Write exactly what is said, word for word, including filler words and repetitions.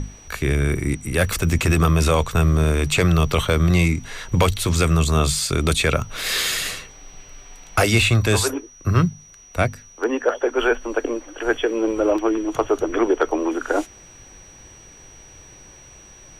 jak wtedy, kiedy mamy za oknem ciemno, trochę mniej bodźców z zewnątrz do nas dociera. A jesień to jest... To wynik... mhm. Tak? Wynika z tego, że jestem takim trochę ciemnym, melancholijnym facetem. Nie lubię taką muzykę.